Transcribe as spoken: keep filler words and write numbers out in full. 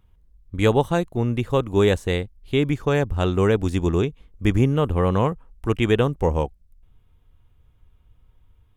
ব্যৱসায় কোন দিশত গৈ আছে সেই বিষয়ে ভালদৰে বুজিবলৈ বিভিন্ন ধৰণৰ প্ৰতিবেদন পঢ়ক।